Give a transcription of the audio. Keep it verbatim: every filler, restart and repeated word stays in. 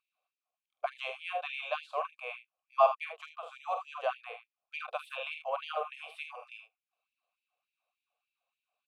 ਅਜਿਹੀਆਂ ਦਲੀਲਾਂ ਸੁਣ ਕੇ ਮਾਪੇ ਚੁੱਪ ਜ਼ਰੂਰ ਹੋ ਜਾਂਦੇ, ਪਰ ਤਸੱਲੀ ਉਹਨਾਂ ਨੂੰ ਨਹੀਂ ਸੀ ਹੁੰਦੀ।